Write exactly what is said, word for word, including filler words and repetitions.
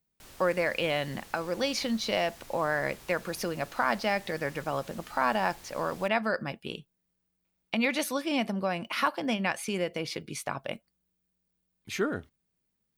or they're in a relationship, or they're pursuing a project, or they're developing a product, or whatever it might be. And you're just looking at them going, how can they not see that they should be stopping? Sure.